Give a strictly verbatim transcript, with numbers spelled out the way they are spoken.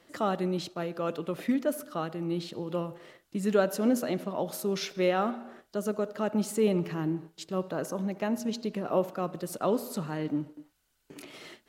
gerade nicht bei Gott oder fühlt das gerade nicht oder die Situation ist einfach auch so schwer, dass er Gott gerade nicht sehen kann. Ich glaube, da ist auch eine ganz wichtige Aufgabe, das auszuhalten.